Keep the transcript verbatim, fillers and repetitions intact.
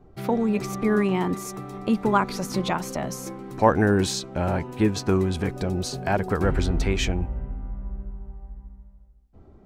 fully experience equal access to justice. Partners uh, gives those victims adequate representation